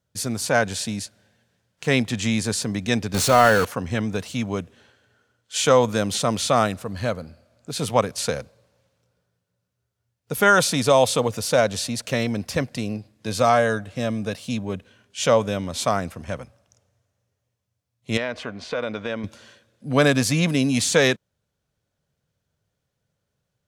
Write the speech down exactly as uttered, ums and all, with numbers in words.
and the Sadducees came to Jesus and began to desire from him that he would show them some sign from heaven. This is what it said. The Pharisees also with the Sadducees came and tempting desired him that he would show them a sign from heaven. He answered and said unto them, when it is evening, ye say,